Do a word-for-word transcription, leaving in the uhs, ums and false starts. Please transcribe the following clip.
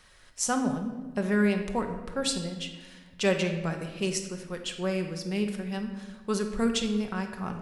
Someone, a very important personage, judging by the haste with which way was made for him, was approaching the icon.